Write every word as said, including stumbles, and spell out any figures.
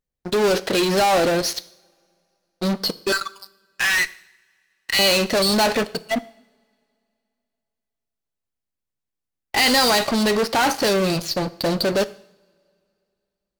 duas, três horas. Então, é, então não dá pra fazer. É, não, é com degustação isso. Então toda.